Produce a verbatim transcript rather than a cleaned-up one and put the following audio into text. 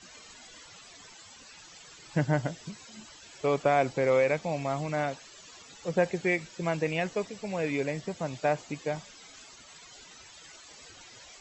Total, pero era como más una, o sea que se, se mantenía el toque como de violencia fantástica,